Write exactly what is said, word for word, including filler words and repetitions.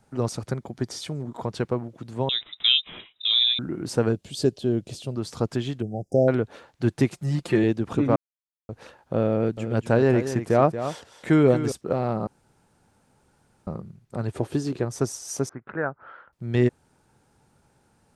Dans certaines compétitions où quand il y a pas beaucoup de vent le ça va plus être, heu, question de stratégie, de mental, de technique et de Mmh prépa mh. heu, du Heu, du matériel et matériel et cetera, cetera, qu'un que esp un un un effort physique, hein, ça c ça c'est clair. Mais